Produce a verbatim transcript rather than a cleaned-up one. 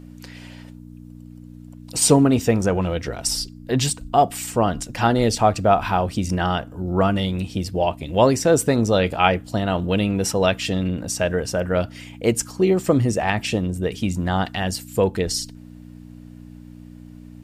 So many things I want to address. Just up front, Kanye has talked about how he's not running, he's walking. While he says things like, I plan on winning this election, et cetera, et cetera, it's clear from his actions that he's not as focused